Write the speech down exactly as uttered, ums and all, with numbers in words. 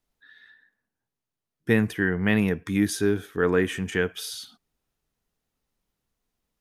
Been through many abusive relationships.